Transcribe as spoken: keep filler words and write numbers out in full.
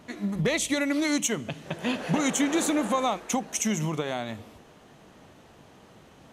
Beş görünümlü üçüm. Bu üçüncü sınıf falan. Çok küçüğüz burada yani.